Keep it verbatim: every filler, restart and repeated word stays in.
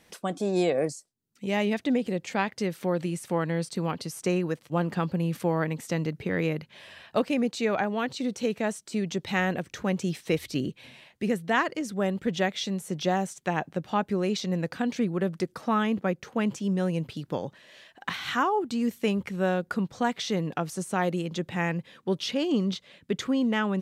twenty years. Yeah, you have to make it attractive for these foreigners to want to stay with one company for an extended period. Okay, Michio, I want you to take us to Japan of twenty fifty, because that is when projections suggest that the population in the country would have declined by twenty million people. How do you think the complexion of society in Japan will change between now and